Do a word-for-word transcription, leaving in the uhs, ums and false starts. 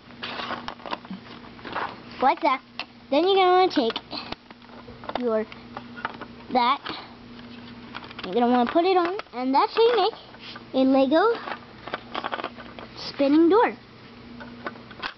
like that. Then you're going to want to take your that. You're going to want to put it on, and that's how you make a Lego spinning door.